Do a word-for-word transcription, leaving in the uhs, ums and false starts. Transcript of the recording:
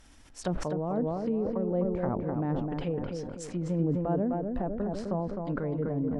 Stuff a large sea or lake trout with mashed potatoes, seasoning with butter, pepper, salt, and grated onion.